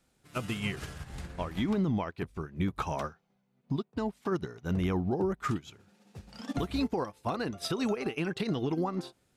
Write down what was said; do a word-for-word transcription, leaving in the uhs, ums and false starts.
of the year. Are you in the market for a new car? Look no further than the Aurora Cruiser. Looking for a fun and silly way to entertain the little ones?